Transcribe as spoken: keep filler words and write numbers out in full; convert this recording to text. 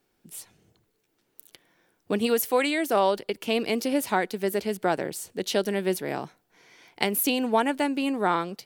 When he was forty years old, it came into his heart to visit his brothers, the children of Israel. And seeing one of them being wronged,